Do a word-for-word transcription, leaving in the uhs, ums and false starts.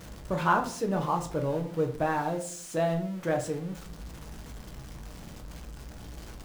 Perhaps in a hospital with baths and dressing.